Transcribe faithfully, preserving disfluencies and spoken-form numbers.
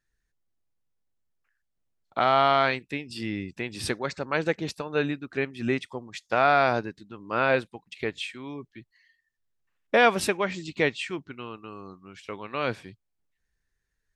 Ah, entendi, entendi. Você gosta mais da questão dali do creme de leite com a mostarda e tudo mais, um pouco de ketchup. É, você gosta de ketchup no, no, no estrogonofe?